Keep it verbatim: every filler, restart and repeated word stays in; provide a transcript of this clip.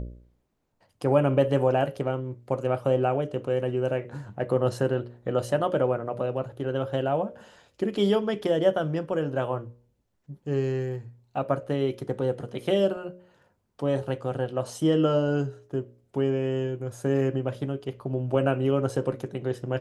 Que bueno, en vez de volar, que van por debajo del agua y te pueden ayudar a, a conocer el, el océano, pero bueno, no podemos respirar debajo del agua. Creo que yo me quedaría también por el dragón. Eh, aparte que te puede proteger, puedes recorrer los cielos, te puede, no sé, me imagino que es como un buen amigo, no sé por qué tengo esa imagen